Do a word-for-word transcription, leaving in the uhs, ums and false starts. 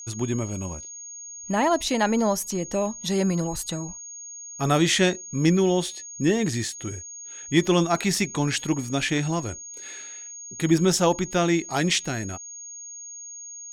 budeme venovať. Najlepšie na minulosti je to, že je minulosťou. A navyše, minulosť neexistuje. Je to len akýsi konštrukt v našej hlave. Keby sme sa opýtali Einsteina,